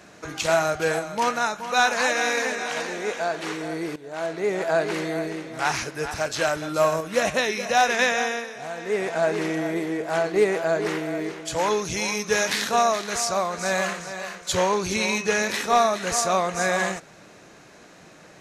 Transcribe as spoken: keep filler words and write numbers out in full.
کعبه منوره علی علی علی علی مهد تجلای حیدره علی علی علی علی توحید خالصانه توحید خالصانه